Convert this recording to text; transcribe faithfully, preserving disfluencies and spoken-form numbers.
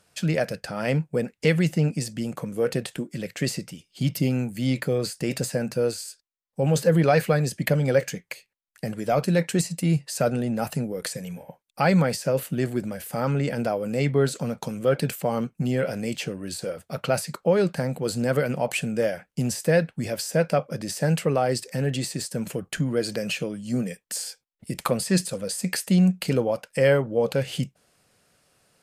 especially at a time when everything is being converted to electricity. Heating, vehicles, data centers, almost every lifeline is becoming electric. And without electricity, suddenly nothing works anymore. I myself live with my family and our neighbors on a converted farm near a nature reserve. A classic oil tank was never an option there. Instead, we have set up a decentralized energy system for two residential units. It consists of a sixteen kilowatt air-water heat